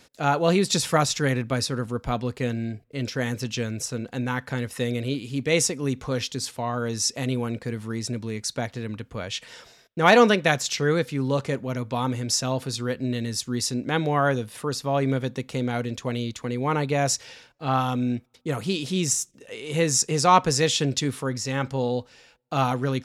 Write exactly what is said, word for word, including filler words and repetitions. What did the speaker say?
Uh, well, he was just frustrated by sort of Republican intransigence and, and that kind of thing. And he, he basically pushed as far as anyone could have reasonably expected him to push. Now, I don't think that's true. If you look at what Obama himself has written in his recent memoir, the first volume of it that came out in twenty twenty-one, I guess, um, you know, he he's his his opposition to, for example, uh, really